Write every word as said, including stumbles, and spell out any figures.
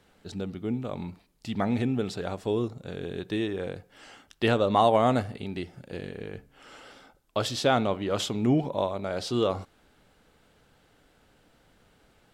siden den begyndte, om de mange henvendelser, jeg har fået. Øh, det, øh, det har været meget rørende egentlig. Øh, også især når vi også som nu, og når jeg sidder